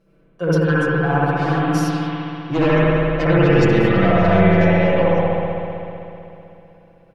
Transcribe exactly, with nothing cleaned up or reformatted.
those kinds of bad feelings. You know, everybody's different about how you're